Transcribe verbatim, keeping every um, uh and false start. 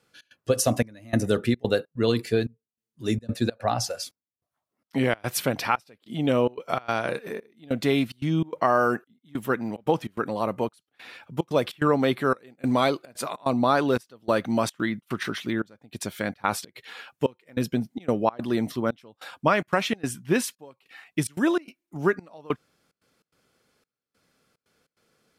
put something in the hands of their people that really could lead them through that process. Yeah, that's fantastic. You know, uh, you know, Dave, you are, you've written, well, both you've written a lot of books. A book like Hero Maker, and my, it's on my list of like must read for church leaders. I think it's a fantastic book and has been, you know, widely influential. My impression is this book is really written, although